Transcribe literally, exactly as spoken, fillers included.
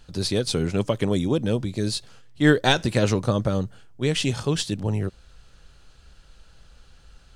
this yet, so there's no fucking way you would know, because here at the Casual Compound, we actually hosted one of your